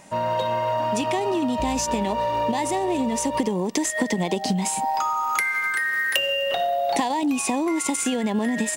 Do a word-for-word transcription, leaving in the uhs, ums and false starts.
時間流に対してのマザーウェルの速度を落とすことができます。川に竿を刺すようなものです。